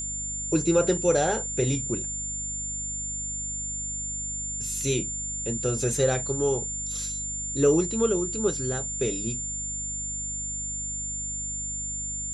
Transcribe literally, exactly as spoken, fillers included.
Última temporada, película. Sí, entonces era como, lo último, lo último es la película.